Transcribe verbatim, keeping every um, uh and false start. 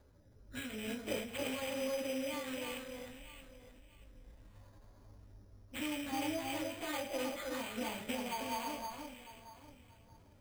ดูไหมว่ามันกลายเป็นหาดใหญ่ไปแล้ว